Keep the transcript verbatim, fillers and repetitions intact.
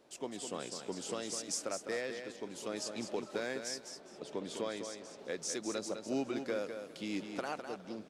comissões, comissões estratégicas, comissões importantes, as comissões é, de segurança pública, que trata de um